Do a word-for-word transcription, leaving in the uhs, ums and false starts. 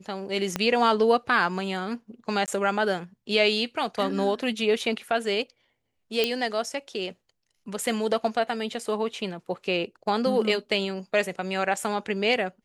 Então, eles viram a lua, pá, amanhã começa o Ramadã. E aí, pronto, no outro dia eu tinha que fazer. E aí o negócio é que você muda completamente a sua rotina, porque quando eu Uhum. tenho, por exemplo, a minha oração, a primeira,